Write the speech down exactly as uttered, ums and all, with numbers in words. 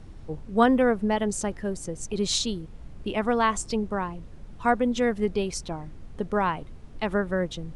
Wonder of metempsychosis, it is she, the everlasting bride, harbinger of the day star, the bride, ever virgin.